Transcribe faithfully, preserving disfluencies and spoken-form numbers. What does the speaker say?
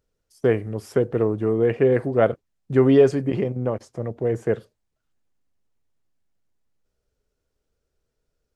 sé, no sé, pero yo dejé de jugar. Yo vi eso y dije, no, esto no puede ser.